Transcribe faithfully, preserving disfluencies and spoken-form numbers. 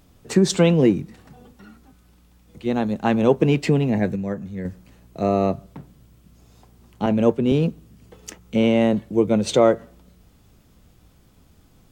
Two-string lead. Again, I'm in, I'm in open E tuning. I have the Martin here. Uh, I'm in open E, and we're going to start